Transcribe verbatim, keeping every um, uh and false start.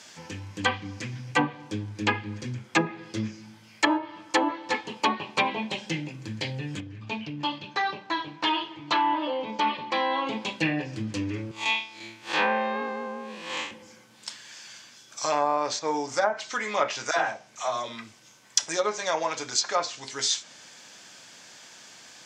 Uh, so that's pretty much that. Um, the other thing I wanted to discuss with respect